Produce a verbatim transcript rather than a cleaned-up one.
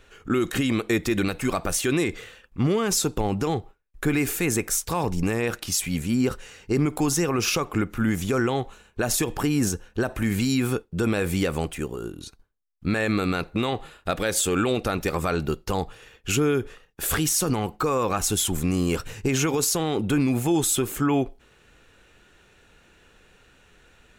Le crime était de nature à passionner, moins cependant que les faits extraordinaires qui suivirent et me causèrent le choc le plus violent, la surprise la plus vive de ma vie aventureuse. Même maintenant, après ce long intervalle de temps, je frissonne encore à ce souvenir et je ressens de nouveau ce flot